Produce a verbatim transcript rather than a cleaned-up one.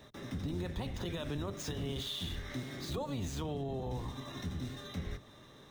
Den Gepäckträger benutze ich sowieso.